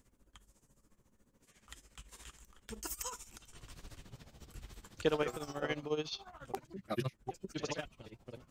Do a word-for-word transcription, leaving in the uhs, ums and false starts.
What the fuck? Get away from the Maroon boys.